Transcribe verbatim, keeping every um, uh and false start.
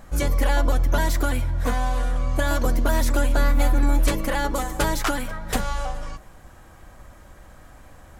Детка, работай башкой, работай башкой, поэтому детка, работай башкой.